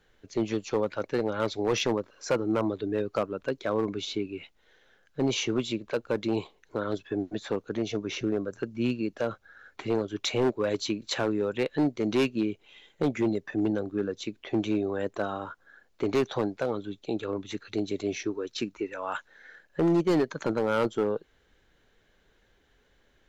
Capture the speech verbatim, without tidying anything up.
진주 좋아 다들 항상 오시면 사다 남아도 매우 갑라다 겨울은 부시게 아니 시부지 딱까지 항상 미소 그린 신부 시우에 맞다 디기다 대응 아주 챙고야지 차요래 안 된대기 안준이 편민한 거라 직 튼지 용했다 된대 톤 땅 아주 겨울은 부시 그린 제된 쉬고 직들이와 아니 되는 따뜻한 아주